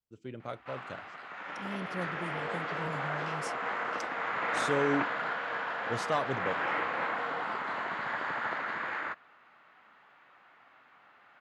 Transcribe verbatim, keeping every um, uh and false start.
the Freedom Park podcast. I'm thrilled to be here. Thank you for having us. So we'll start with the book.